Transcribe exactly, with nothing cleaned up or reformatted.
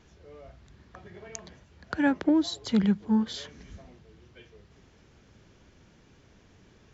карапуз телепуз